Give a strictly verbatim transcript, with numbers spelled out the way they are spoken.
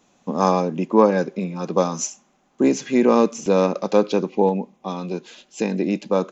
are required in advance. Please fill out the attached form and send it back